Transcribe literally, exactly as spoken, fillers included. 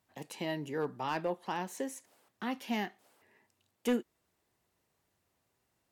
attend your Bible classes. I can't do